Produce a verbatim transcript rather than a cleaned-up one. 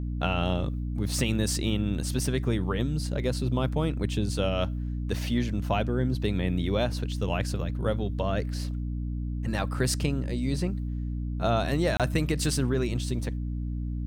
Uh, we've seen this in specifically rims, I guess was my point, which is uh, the Fusion fiber rims being made in the U S, which the likes of like Revel Bikes and now Chris King are using. Uh, and yeah, I think it's just a really interesting technology.